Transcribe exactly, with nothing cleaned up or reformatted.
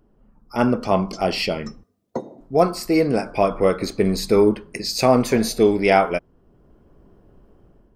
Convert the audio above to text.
and the pump as shown. Once the inlet pipework has been installed, it's time to install the outlet.